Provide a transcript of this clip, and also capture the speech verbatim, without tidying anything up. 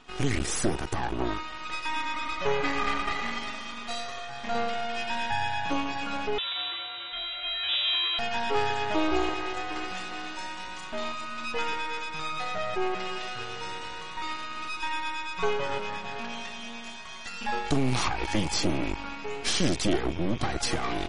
绿色的道路。东海沥青，世界五百强。